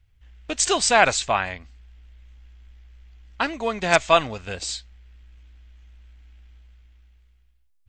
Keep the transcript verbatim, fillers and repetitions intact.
but still satisfying. I'm going to have fun with this.